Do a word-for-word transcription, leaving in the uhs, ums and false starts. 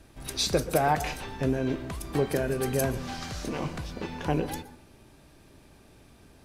step back and then look at it again, you know, so kind of